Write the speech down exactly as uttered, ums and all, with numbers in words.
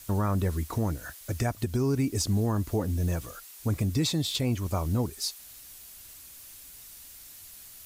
around every corner, adaptability is more important than ever. When conditions change without notice,